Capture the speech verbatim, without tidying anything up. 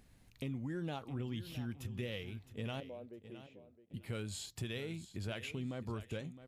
And we're not really here today, and I'm on vacation because today is actually my birthday.